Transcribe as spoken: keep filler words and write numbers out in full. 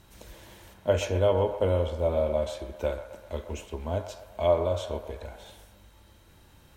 Això era bo per als de la ciutat, acostumats a les òperes.